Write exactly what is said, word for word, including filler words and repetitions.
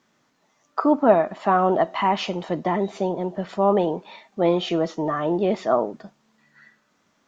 Cooper found a passion for dancing and performing when she was nine years old.